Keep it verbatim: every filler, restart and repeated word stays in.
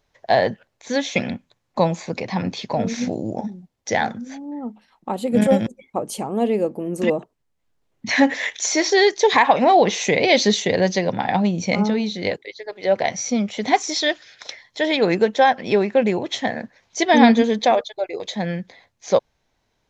呃咨询公司给他们提供服务，嗯，这样子。哦，哇，这个专业嗯。性好强啊，这个工作。其实就还好，因为我学也是学的这个嘛，然后以前就一啊，直也对这个比较感兴趣。它其实就是有一个专有一个流程，基本上就嗯是照这个流程。